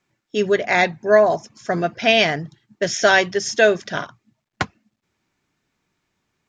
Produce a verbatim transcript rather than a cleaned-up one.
He would add broth from a pan beside the stovetop.